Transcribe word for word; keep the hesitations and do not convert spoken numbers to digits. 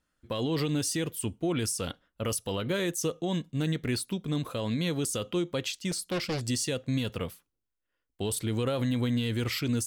Положено сердцу полиса, располагается он на неприступном холме высотой почти сто шестьдесят метров. После выравнивания вершины